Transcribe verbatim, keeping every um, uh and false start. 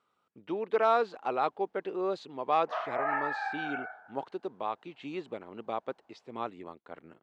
دوٗر دراز علاقو پٮ۪ٹھ ٲس مواد شہرن منٛز سیٖل، مۄکھتہٕ تہٕ باقٕے چیٖز بناونہٕ باپتھ استعمال یِوان کرنہٕ۔